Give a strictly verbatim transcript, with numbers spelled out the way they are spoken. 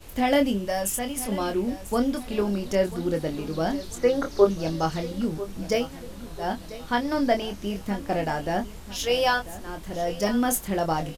ಸ್ಥಳದಿಂದ ಸರಿಸುಮಾರು ಒಂದು ಕಿಲೋಮೀಟರ್ ದೂರದಲ್ಲಿರುವ ಸಿಂಘ್ಪುರ್ ಎಂಬ ಹಳ್ಳಿಯು ಜೈನ ಧರ್ಮದ ಹನ್ನೊಂದನೇ ತೀರ್ಥಂಕರರಾದ ಶ್ರೇಯಾಂಸನಾಥರ ಜನ್ಮಸ್ಥಳವಾಗಿದೆ.